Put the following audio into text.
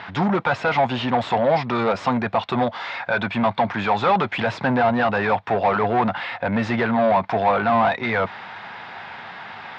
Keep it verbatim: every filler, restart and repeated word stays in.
D'où le passage en vigilance orange de cinq départements depuis maintenant plusieurs heures, depuis la semaine dernière d'ailleurs pour le Rhône, mais également pour l'Ain et